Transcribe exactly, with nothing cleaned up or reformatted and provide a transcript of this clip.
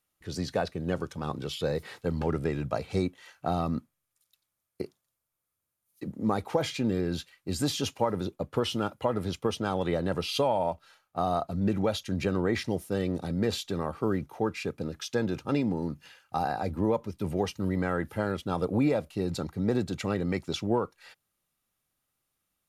because these guys can never come out and just say they're motivated by hate. Um, it, my question is, is this just part of his, a person, part of his personality I never saw, uh, a Midwestern generational thing I missed in our hurried courtship and extended honeymoon? Uh, I grew up with divorced and remarried parents. Now that we have kids, I'm committed to trying to make this work.